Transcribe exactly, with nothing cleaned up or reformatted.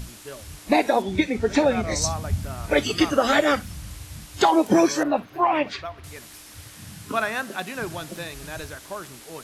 Mad Dog will get me for telling you this. Like but if you get to the hideout, don't approach from the front. But I am, I do know one thing, and that is our car's in oil.